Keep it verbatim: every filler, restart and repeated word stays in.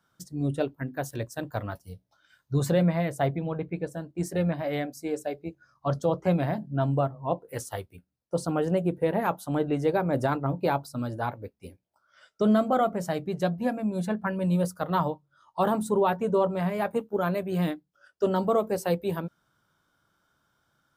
Mutual fund का selection करना चाहिए। दूसरे में है एस आई पी मॉडिफिकेशन, तीसरे में है A M C S I P और चौथे में है number of S I P. तो समझने की फेर है, आप समझ लीजिएगा, मैं जान रहा हूँ कि आप समझदार व्यक्ति हैं। तो number of S I P, जब भी हमें म्यूचुअल फंड में निवेश करना हो और हम शुरुआती दौर में हैं या फिर पुराने भी हैं, तो number of S I P हम